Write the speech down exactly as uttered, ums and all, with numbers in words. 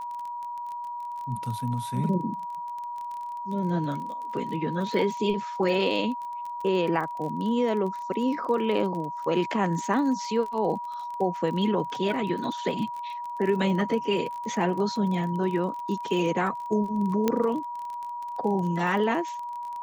Entonces no sé. No, no, no, no. Bueno, yo no sé si fue eh, la comida, los frijoles, o fue el cansancio, o, o fue mi loquera, yo no sé. Pero imagínate que salgo soñando yo y que era un burro con alas